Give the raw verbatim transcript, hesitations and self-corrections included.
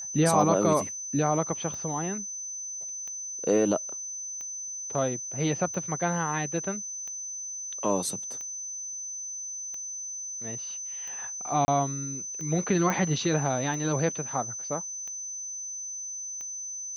ليها صعبة قوي علاقة دي. ليها علاقة بشخص معين؟ إيه لا. طيب هي ثابتة في مكانها عادة؟ اه ثابتة. ماشي. أم ممكن الواحد يشيلها يعني لو هي بتتحرك، صح؟